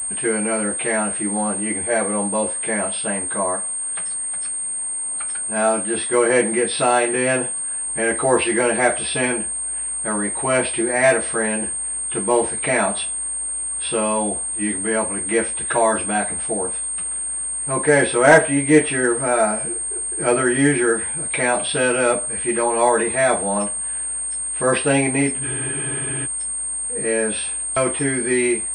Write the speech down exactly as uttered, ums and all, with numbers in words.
to another account if you want. You can have it on both accounts, same car. Now just go ahead and get signed in, and of course you're going to have to send a request to add a friend to both accounts so you can be able to gift the cars back and forth. Okay, so after you get your uh, other user account set up, if you don't already have one, first thing you need is go to the